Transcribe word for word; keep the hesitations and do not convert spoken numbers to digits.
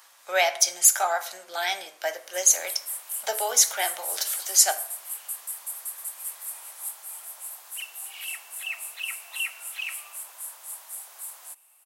Wrapped in a scarf and blinded by the blizzard, the boy scrambled for the sun.